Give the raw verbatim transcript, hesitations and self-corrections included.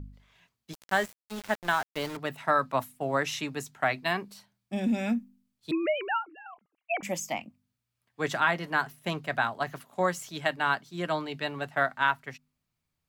because he had not been with her before she was pregnant. Mm-hmm. He may not know. Interesting. Which I did not think about. Like, of course, he had not. He had only been with her after she